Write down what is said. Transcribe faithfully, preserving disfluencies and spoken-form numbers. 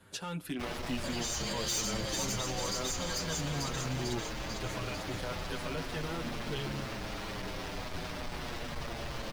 چند فیلم از دیزنی استفاده شدن که اون همه آدم میومدن و دخالت میکرد دخالت کردن